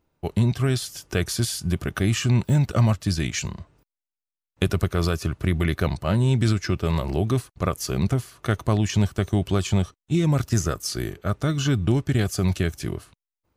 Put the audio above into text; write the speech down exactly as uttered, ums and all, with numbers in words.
по interest, taxes, depreciation and amortization. Это показатель прибыли компании без учета налогов, процентов, как полученных, так и уплаченных, и амортизации, а также до переоценки активов.